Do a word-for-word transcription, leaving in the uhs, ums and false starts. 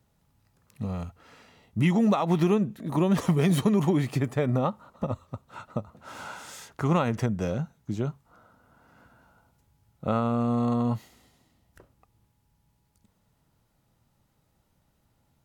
네. 미국 마부들은 그러면 왼손으로 이렇게 됐나? 그건 아닐 텐데, 그죠? 어...